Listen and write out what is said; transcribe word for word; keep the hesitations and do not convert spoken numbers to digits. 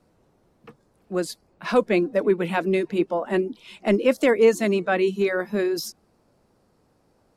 was hoping that we would have new people. And, and if there is anybody here who's